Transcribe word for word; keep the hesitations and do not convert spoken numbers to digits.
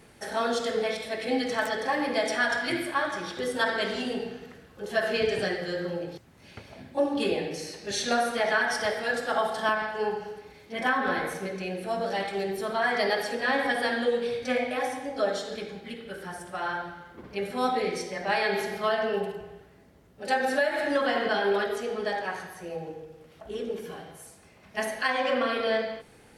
Frauenstimmrecht verkündet hatte, drang in der Tat blitzartig bis nach Berlin und verfehlte seine Wirkung nicht. Umgehend beschloss der Rat der Volksbeauftragten, der damals mit den Vorbereitungen zur Wahl der Nationalversammlung der ersten Deutschen Republik befasst war, dem Vorbild der Bayern zu folgen und am zwölften November neunzehnhundertachtzehn ebenfalls das allgemeine